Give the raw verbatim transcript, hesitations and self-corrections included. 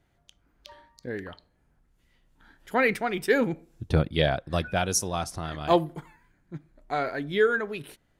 There you go. twenty twenty-two. Yeah, like that is the last time I. Oh, uh, a year and a week.